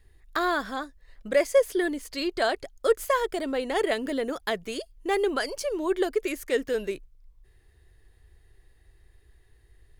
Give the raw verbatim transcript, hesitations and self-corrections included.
ఆహా! బ్రస్సెల్స్లోని street art ఉత్సాహకరమైన రంగులను అద్ది నన్ను మంచి మూడ్లోకి తీసుకెళ్తుంది.